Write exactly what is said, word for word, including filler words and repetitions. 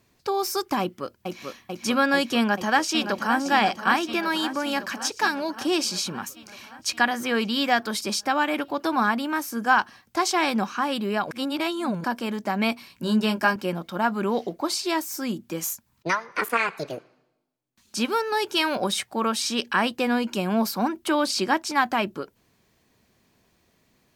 通すタイプ。自分の意見が正しいと考え、相手の言い分や価値観を軽視します。力強いリーダーとして慕われることもありますが、他者への配慮やお気に入りをかけるため、人間関係のトラブルを起こしやすいです。ノンアサーティブ。自分の意見を押し殺し、相手の意見を尊重しがちなタイプ。